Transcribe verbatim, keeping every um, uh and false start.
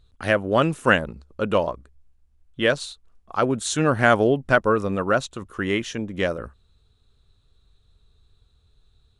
I have one friend, a dog. Yes, I would sooner have Old Pepper than the rest of creation together.